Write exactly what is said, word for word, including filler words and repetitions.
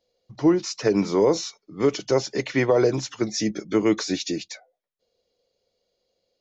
Bei Pulstensors wird das Äquivalenzprinzip berücksichtigt.